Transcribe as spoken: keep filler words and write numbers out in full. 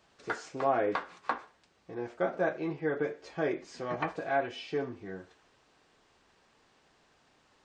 to slide. And I've got that in here a bit tight, so I'll have to add a shim here.